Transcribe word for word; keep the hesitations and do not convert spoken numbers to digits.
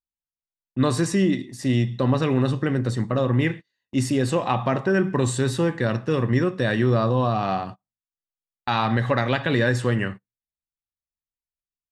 No sé si, si tomas alguna suplementación para dormir y si eso, aparte del proceso de quedarte dormido, te ha ayudado a, a mejorar la calidad de sueño.